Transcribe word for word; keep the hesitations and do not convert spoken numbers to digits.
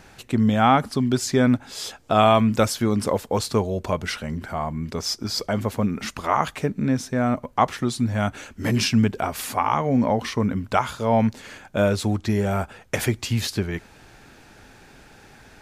gemerkt, so ein bisschen, ähm, dass wir uns auf Osteuropa beschränkt haben. Das ist einfach von Sprachkenntnis her, Abschlüssen her, Menschen mit Erfahrung auch schon im Dachraum, äh, so der effektivste Weg.